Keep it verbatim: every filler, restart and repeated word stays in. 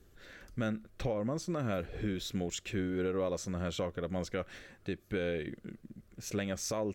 Men tar man såna här husmorskurer och alla såna här saker att man ska typ eh, slänga salt